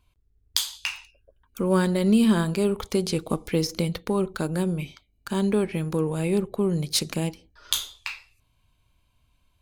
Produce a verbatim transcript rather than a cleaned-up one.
Rwanda n'eihanga eririkutegyekwa President Paul Kagame kandi orurembo rwayo orukuru ni Kigali.